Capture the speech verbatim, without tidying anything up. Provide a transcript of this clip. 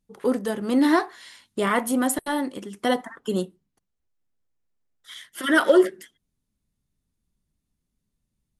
اوردر منها يعدي مثلا ال تلات آلاف جنيه. فانا قلت